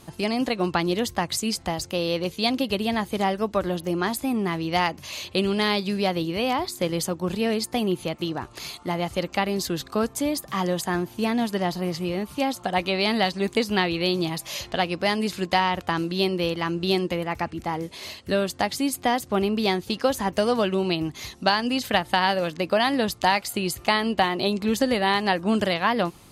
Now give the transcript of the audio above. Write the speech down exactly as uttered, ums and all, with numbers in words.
entre compañeros taxistas que decían que querían hacer algo por los demás en Navidad. En una lluvia de ideas se les ocurrió esta iniciativa, la de acercar en sus coches a los ancianos de las residencias para que vean las luces navideñas, para que puedan disfrutar también del ambiente de la capital. Los taxistas ponen villancicos a todo volumen, van disfrazados, decoran los taxis, cantan e incluso le dan algún regalo.